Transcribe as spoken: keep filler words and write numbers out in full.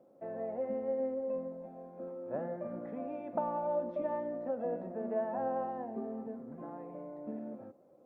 Then creep out gentle at the dead of night.